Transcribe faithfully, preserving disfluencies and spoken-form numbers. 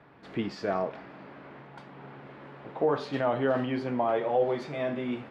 Peace out. Of course, you know, here I'm using my always handy